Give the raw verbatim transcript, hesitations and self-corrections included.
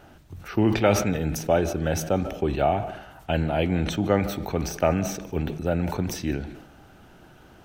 Schulklassen in zwei Semestern pro Jahr einen eigenen Zugang zu Konstanz und seinem Konzil.